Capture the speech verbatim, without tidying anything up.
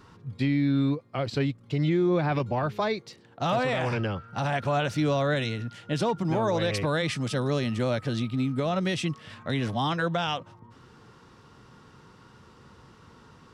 Do uh, so? You, can you have a bar fight? Oh, That's yeah. what I want to know. I've had quite a few already. And it's open no world way. exploration, which I really enjoy because you can either go on a mission or you just wander about